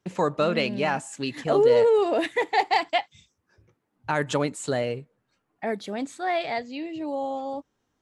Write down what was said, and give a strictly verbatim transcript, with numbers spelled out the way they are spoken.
Foreboding. Mm. Yes, we killed Ooh. it. Our joint slay. Our joint slay as usual.